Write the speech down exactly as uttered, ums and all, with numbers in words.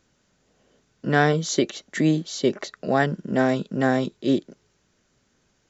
nine six three six one nine nine eight